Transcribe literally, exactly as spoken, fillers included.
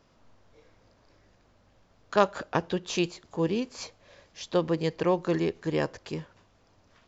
как отучить курить чтобы не трогали грядки